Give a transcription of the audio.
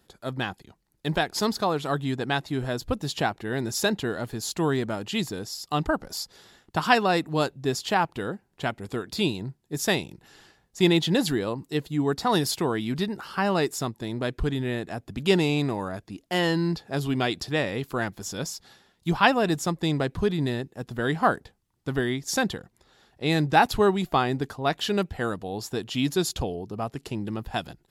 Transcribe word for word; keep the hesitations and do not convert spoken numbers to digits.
of Matthew. In fact, some scholars argue that Matthew has put this chapter in the center of his story about Jesus on purpose, to highlight what this chapter, chapter thirteen, is saying. See, in ancient Israel, if you were telling a story, you didn't highlight something by putting it at the beginning or at the end, as we might today, for emphasis. You highlighted something by putting it at the very heart, the very center. And that's where we find the collection of parables that Jesus told about the kingdom of heaven.